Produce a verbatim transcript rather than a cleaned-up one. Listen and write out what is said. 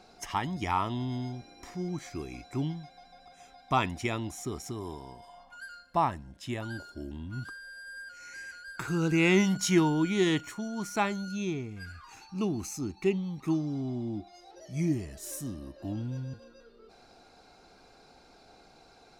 残阳铺水中，半江瑟瑟半江红。可怜九月初三夜，露似珍珠，月似弓。